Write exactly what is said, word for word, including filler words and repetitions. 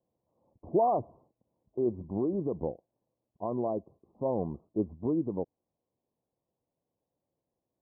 Plus, it's breathable. Unlike foams, it's breathable.